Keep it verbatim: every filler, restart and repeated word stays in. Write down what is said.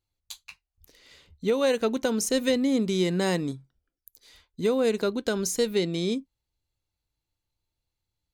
Yoweri Kaguta Museveni ndiye nani? Yoweri Kaguta Museveni